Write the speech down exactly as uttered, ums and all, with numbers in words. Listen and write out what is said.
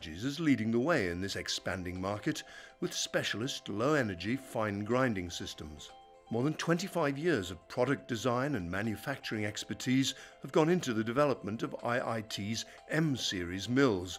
is leading the way in this expanding market with specialist low-energy fine grinding systems. More than twenty-five years of product design and manufacturing expertise have gone into the development of I I T's M-series mills,